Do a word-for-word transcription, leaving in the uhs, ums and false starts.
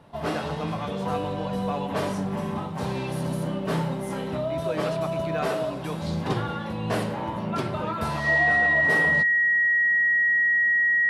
Lahat ng makakasama mo ay pawang mabubuhay. Dito ay mas makikilala mo ang Diyos.